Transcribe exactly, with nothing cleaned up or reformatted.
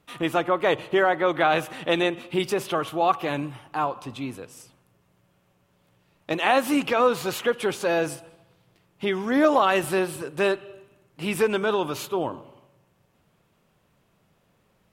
And he's like, okay, here I go, guys. And then he just starts walking out to Jesus. And as he goes, the scripture says, he realizes that he's in the middle of a storm.